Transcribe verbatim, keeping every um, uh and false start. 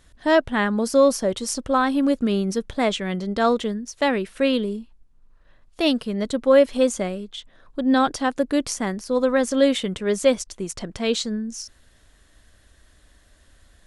Her plan was also to supply him with means of pleasure and indulgence very freely, thinking that a boy of his age would not have the good sense or the resolution to resist these temptations.